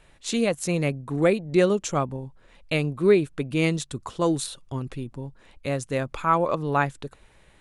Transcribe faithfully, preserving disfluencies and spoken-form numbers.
She had seen a great deal of trouble, and grief begins to close on people as their power of life declines.